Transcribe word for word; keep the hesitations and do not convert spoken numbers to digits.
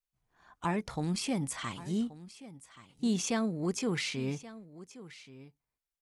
儿童炫彩衣，异乡无旧时。